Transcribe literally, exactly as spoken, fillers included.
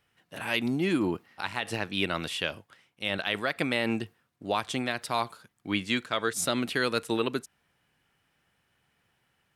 that I knew I had to have Ian on the show. And I recommend watching that talk. We do cover some material that's a little bit